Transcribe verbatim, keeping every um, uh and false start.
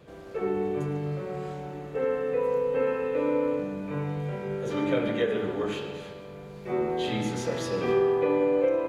As we come together to worship Jesus, our Savior,